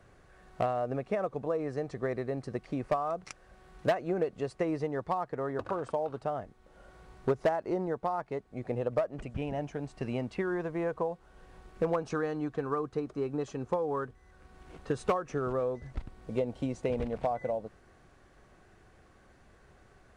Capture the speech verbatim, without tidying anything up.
Uh, the mechanical blade is integrated into the key fob. That unit just stays in your pocket or your purse all the time. With that in your pocket, you can hit a button to gain entrance to the interior of the vehicle, and once you're in, you can rotate the ignition forward to start your Rogue. Again, keys staying in your pocket all the time.